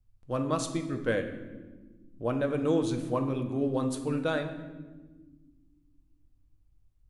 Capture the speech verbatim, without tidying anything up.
One must be prepared. One never knows if one will go one's full time.